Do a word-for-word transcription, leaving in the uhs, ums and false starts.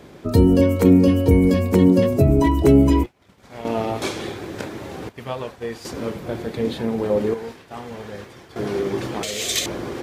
Uh, develop this uh, application, will you download it to try it?